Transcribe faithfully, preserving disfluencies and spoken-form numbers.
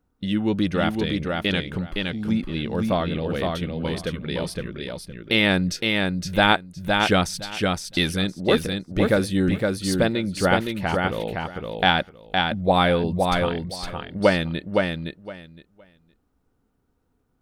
You will be drafting, will be drafting in, a com- in a completely orthogonal, orthogonal way to most everybody else, everybody else in your league. And and that that just just isn't worth it because you're because you're spending draft spending capital, draft capital at at wild wild times, times when when when